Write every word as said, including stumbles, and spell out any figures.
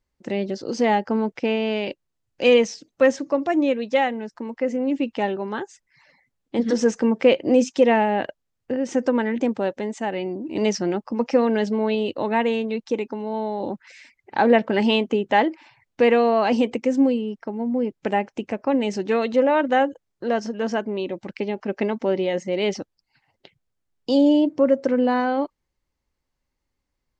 entre ellos. O sea, como que eres pues su compañero y ya, no es como que signifique algo más. Ujú. Entonces, como que ni siquiera eh, se toman el tiempo de pensar en, en eso, ¿no? Como que uno es muy hogareño y quiere como hablar con la gente y tal, pero hay gente que es muy, como muy práctica con eso. Yo, yo la verdad los, los admiro porque yo creo que no podría hacer eso. Y por otro lado,